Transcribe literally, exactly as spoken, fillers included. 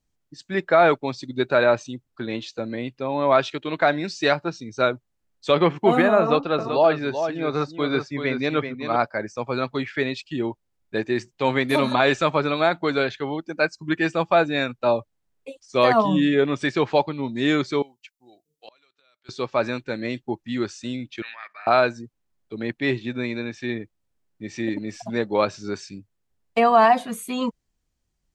explicar, eu consigo detalhar assim pro cliente também. Então eu acho que eu tô no caminho certo, assim, sabe? Só que eu fico vendo as Aham, outras lojas, assim, outras coisas assim, vendendo, eu fico, ah, cara, eles estão fazendo uma coisa diferente que eu. Deve ter- Eles estão vendendo mais, eles estão fazendo alguma coisa. Eu acho que eu vou tentar descobrir o que eles estão fazendo e tal. Só então, que eu não sei se eu foco no meu, se eu, tipo, olho outra pessoa fazendo também, copio assim, tiro uma base. Tô meio perdido ainda nesse, nesse, nesses negócios assim. eu acho assim.